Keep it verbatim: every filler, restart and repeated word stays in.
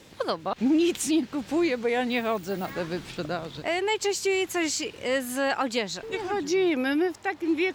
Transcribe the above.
Podoba. Nic nie kupuję, bo ja nie chodzę na te wyprzedaże. E, najczęściej coś z odzieży. Nie chodzimy, my w takim wieku